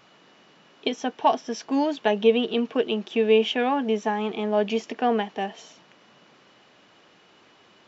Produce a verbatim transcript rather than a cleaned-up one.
it supports the schools by giving input in curatorial design and logistical matters